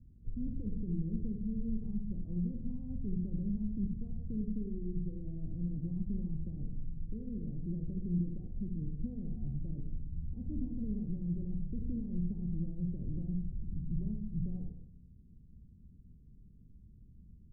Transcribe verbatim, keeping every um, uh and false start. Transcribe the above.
piece of cement is hanging off the overpass, and so they have construction crews there, and they're blocking off that area so that they can get that taken care of. But that's what's happening right now. Again, off sixty-nine Southwest at West West Belt